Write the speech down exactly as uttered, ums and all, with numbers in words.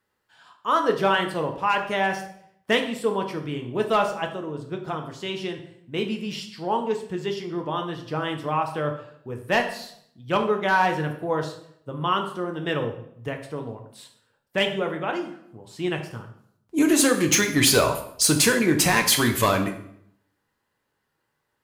On the Giants Huddle podcast, thank you so much for being with us. I thought it was a good conversation. Maybe the strongest position group on this Giants roster with vets, younger guys, and of course, the monster in the middle, Dexter Lawrence. Thank you, everybody. We'll see you next time. You deserve to treat yourself, so turn your tax refund